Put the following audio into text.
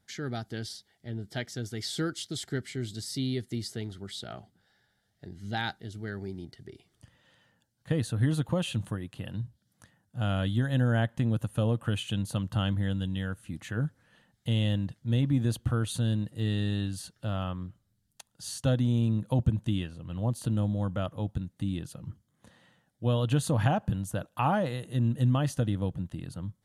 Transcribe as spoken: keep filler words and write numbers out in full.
sure about this. And the text says they searched the scriptures to see if these things were so. And that is where we need to be. Okay, so here's a question for you, Ken. Uh, you're interacting with a fellow Christian sometime here in the near future, and maybe this person is um, studying open theism and wants to know more about open theism. Well, it just so happens that I, in, in my study of open theism,